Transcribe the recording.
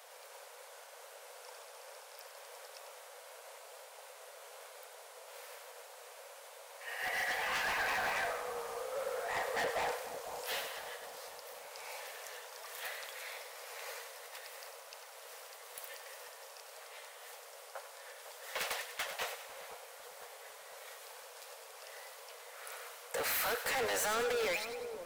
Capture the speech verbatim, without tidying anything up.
What kind of zombie are you?